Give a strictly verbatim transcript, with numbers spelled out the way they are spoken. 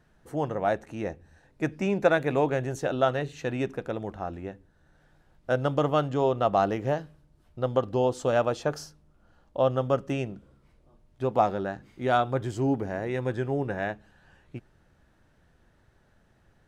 Phone روایت کی ہے کہ تین طرح کے لوگ ہیں جن سے اللہ نے شریعت کا قلم اٹھا لیا ہے. نمبر ون جو نابالغ ہے، نمبر دو سویا ہوا شخص، اور نمبر تین جو پاگل ہے یا مجذوب ہے یا مجنون ہے.